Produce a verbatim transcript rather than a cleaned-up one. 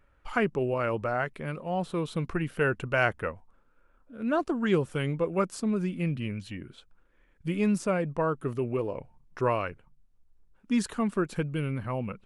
pipe a while back, and also some pretty fair tobacco. Not the real thing, but what some of the Indians use. The inside bark of the willow, dried. These comforts had been in the helmet,